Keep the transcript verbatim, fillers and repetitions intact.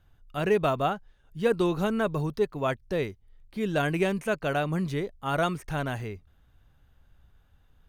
अरे बाबा, या दोघांना बहुतेक वाटतंय की लांडग्यांचा कडा म्हणजे आरामस्थान आहे.